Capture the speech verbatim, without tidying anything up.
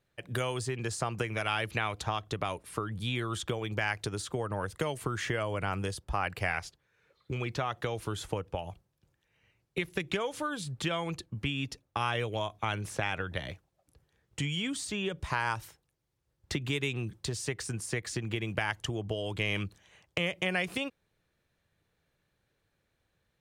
It goes into something that I've now talked about for years, going back to the Score North Gophers show and on this podcast when we talk Gophers football. If the Gophers don't beat Iowa on Saturday, do you see a path to getting to six and six and getting back to a bowl game? And, and I think